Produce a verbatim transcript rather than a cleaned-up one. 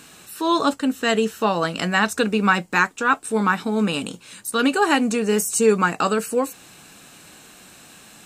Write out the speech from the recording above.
full of confetti falling, and that's going to be my backdrop for my whole mani. So let me go ahead and do this to my other four.